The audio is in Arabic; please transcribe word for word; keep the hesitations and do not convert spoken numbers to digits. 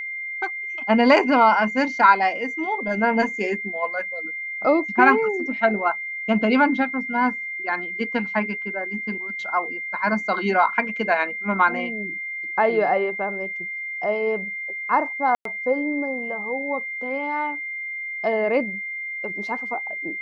انا لازم اسيرش على اسمه لان انا ناسيه اسمه والله خالص. بس اوكي. فعلا قصته حلوه. كان تقريبا مش عارفه اسمها، يعني ليتل حاجه كده، ليتل ويتش او السحاره الصغيره، حاجه كده يعني فيما معناه مم. ايوه الفيلم. ايوه فاهمكي. آه عارفه فيلم اللي هو بتاع آه ريد، مش عارفه ف...